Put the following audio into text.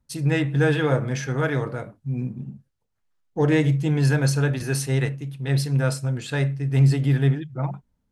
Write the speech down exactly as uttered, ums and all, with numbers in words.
Sydney plajı var, meşhur var ya orada. Hmm, Oraya gittiğimizde mesela biz de seyrettik. Mevsimde aslında müsaitti. Denize girilebilir ama.